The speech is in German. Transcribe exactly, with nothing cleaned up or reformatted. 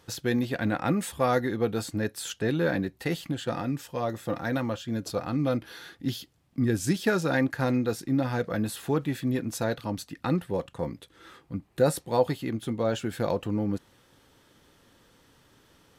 dass wenn ich eine Anfrage über das Netz stelle, eine technische Anfrage von einer Maschine zur anderen, ich mir sicher sein kann, dass innerhalb eines vordefinierten Zeitraums die Antwort kommt. Und das brauche ich eben zum Beispiel für autonome